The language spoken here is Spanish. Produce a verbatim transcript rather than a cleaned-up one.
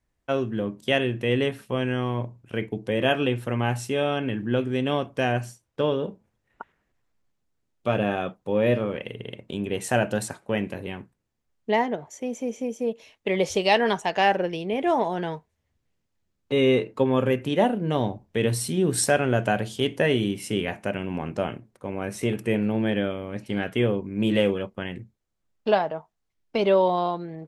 bloquear el teléfono, recuperar la información, el bloc de notas, todo, para poder eh, ingresar a todas esas cuentas, digamos. Claro, sí, sí, sí, sí. ¿Pero le llegaron a sacar dinero o no? Eh, como retirar, no, pero sí usaron la tarjeta y sí, gastaron un montón. Como decirte un número estimativo, mil euros con él. Claro. Pero, mm,